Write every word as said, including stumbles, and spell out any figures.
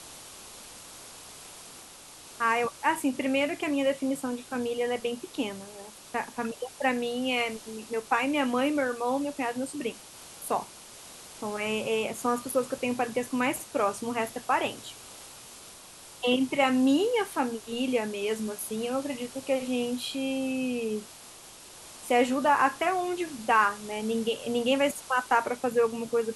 Ah, eu, assim, primeiro que a minha definição de família ela é bem pequena, né? Fa- Família para mim é meu pai, minha mãe, meu irmão, meu cunhado e meu sobrinho. Só. Então, é, é- são as pessoas que eu tenho parentesco mais próximo, o resto é parente. Entre a minha família mesmo, assim, eu acredito que a gente se ajuda até onde dá, né? Ninguém, ninguém vai se matar para fazer alguma coisa